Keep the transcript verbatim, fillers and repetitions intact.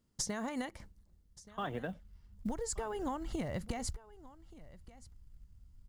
Now, hey Nick. Hi Heather. What is going on here? If gas going on here? If gas